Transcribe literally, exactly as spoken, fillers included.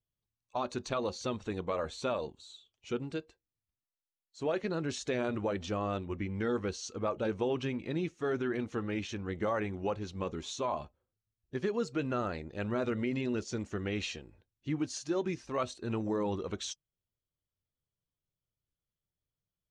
ought to tell us something about ourselves, shouldn't it? So I can understand why John would be nervous about divulging any further information regarding what his mother saw. If it was benign and rather meaningless information, he would still be thrust in a world of extreme